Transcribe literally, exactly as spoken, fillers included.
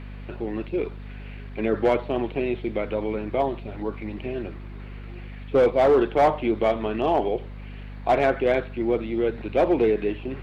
in the two. And they're bought simultaneously by Doubleday and Ballantine, working in tandem. So if I were to talk to you about my novel, I'd have to ask you whether you read the Doubleday edition